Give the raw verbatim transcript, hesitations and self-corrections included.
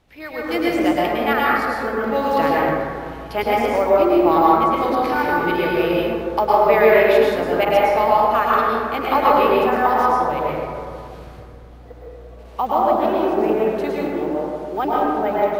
Appear within the set may not have superimposed on it. Tennis or ping pong is the most common video game, although variations of basketball, hockey, and other games are also played. Although the game is made of two people, one can play